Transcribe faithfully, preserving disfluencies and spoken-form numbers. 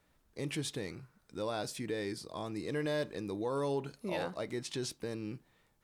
interesting the last few days on the internet, in the world. Yeah. All, like, it's just been